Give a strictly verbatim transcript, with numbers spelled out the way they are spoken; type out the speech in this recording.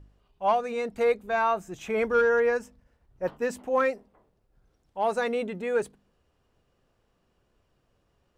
all the intake valves, the chamber areas. At this point, all I need to do is